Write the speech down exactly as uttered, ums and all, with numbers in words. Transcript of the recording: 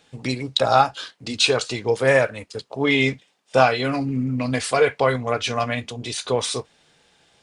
abilità di certi governi, per cui, sai, io non, non ne fare poi un ragionamento, un discorso